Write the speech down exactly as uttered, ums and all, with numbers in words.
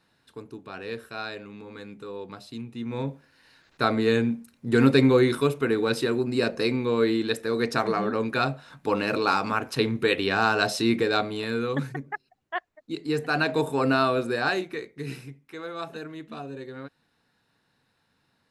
con tu pareja en un momento más íntimo. También, yo no tengo hijos, pero igual si algún día tengo y les tengo que echar la Ujú. bronca, poner la marcha imperial así que da miedo. Y, y están acojonados de, ay, ¿qué, qué, qué me va a hacer mi padre? ¿Qué me va